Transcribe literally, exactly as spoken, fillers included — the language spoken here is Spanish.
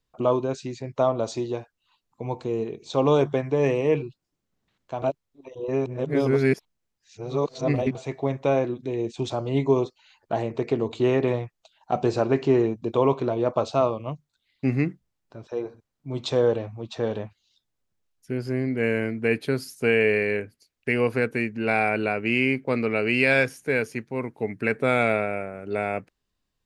aplaude así sentado en la silla, como que solo depende de él, cambia de nervios, Eso los, sí. eso, o sea, Ujú. darse cuenta de, de sus amigos, la gente que lo quiere, a pesar de que, de todo lo que le había pasado, ¿no? Ujú. Entonces, muy chévere, muy chévere. Sí, sí, de, de hecho, este, digo, fíjate, la, la vi, cuando la vi ya, este, así por completa, la